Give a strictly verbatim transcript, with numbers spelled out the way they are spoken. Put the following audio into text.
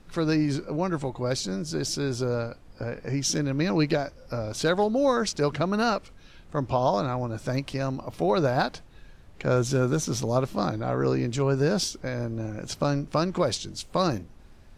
for these wonderful questions. This is uh, uh, he sent them in. We got uh, several more still coming up from Paul, and I want to thank him for that, because uh, this is a lot of fun. I really enjoy this, and uh, it's fun, fun questions, fun.